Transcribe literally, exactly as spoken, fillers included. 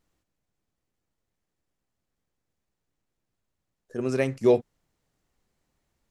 Kırmızı renk yok.